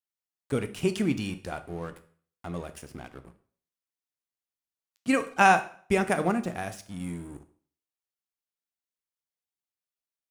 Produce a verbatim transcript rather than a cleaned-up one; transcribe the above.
go to K Q E D dot org. I'm Alexis Madrigal. You know, uh, Bianca, I wanted to ask you,